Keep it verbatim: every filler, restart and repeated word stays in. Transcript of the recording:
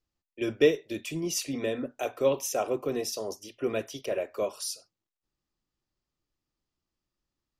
Le bey de Tunis lui-même accorde sa reconnaissance diplomatique à la Corse.